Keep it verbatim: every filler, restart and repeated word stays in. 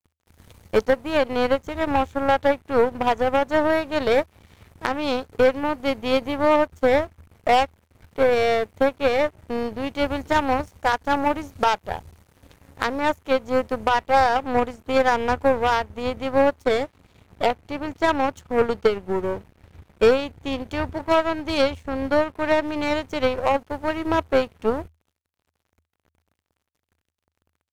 এটা দিয়ে নেড়েচেড়ে মশলাটা একটু ভাজা ভাজা হয়ে গেলে আমি এর মধ্যে দিয়ে দিব হচ্ছে এক থেকে দুই টেবিল চামচ কাঁচা মরিচ বাটা। আমি আজকে যেহেতু বাটা মরিচ দিয়ে রান্না করব, আর দিয়ে দিব হচ্ছে এক টেবিল চামচ হলুদের গুঁড়ো। এই তিনটে উপকরণ দিয়ে সুন্দর করে আমি নেড়েচেড়ে অল্প পরিমাপে একটু